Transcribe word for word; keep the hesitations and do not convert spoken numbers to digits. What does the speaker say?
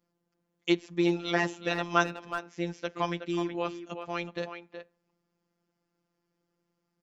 It's been less than a month since the committee was appointed.